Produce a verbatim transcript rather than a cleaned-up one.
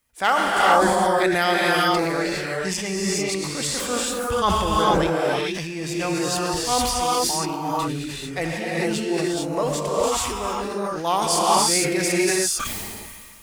Found the card, and now now his name is Christopher Pomparelli, and he is known as Pumpsy on YouTube, and he is one of the most popular Las Vegas